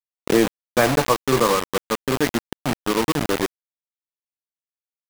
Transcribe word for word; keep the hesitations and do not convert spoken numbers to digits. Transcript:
E, bende hazır da var. Hazırda güzel olur mu böyle?